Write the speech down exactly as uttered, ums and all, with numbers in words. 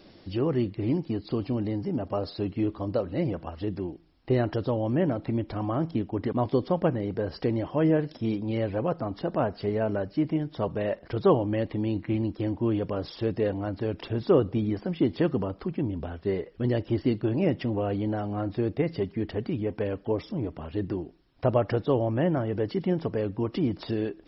Jory Green ki sojung lenzi me pa soju kondao len ya pa redu. Teyang chazo wame na tumi tamang ki kuti mangso tsokpa na ibe steni hoyar ki nye raba tang chepa cheya la jidin tsokpe. Chazo wame tumi Green kengu ya pa soede nganzo chazo di samshi chekuba tuju minba re. Wanya kisi gwenye chungwa ina nganzo te chekyu tati yepe korsung ya pa redu. Taba chazo wame na ibe jidin tsokpe guti itsu.